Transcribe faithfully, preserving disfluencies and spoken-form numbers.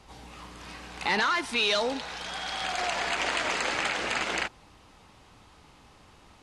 And I feel